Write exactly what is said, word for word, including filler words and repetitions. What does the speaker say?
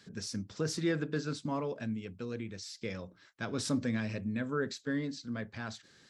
the simplicity of the business model and the ability to scale. That was something I had never experienced in my past